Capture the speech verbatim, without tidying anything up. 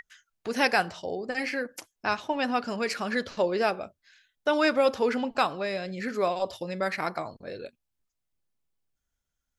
不太敢投，但是啊，后面的话可能会尝试投一下吧。但我也不知道投什么岗位啊。你是主要投那边啥岗位的？